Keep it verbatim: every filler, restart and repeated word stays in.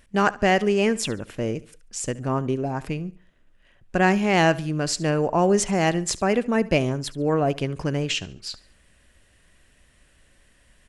"Not badly answered, i'faith," said Gondy, laughing. "But I have, you must know, always had, in spite of my bands, warlike inclinations."